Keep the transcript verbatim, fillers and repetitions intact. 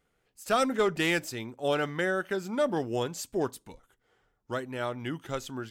It's time to go dancing on America's number one sportsbook. Right now, new customers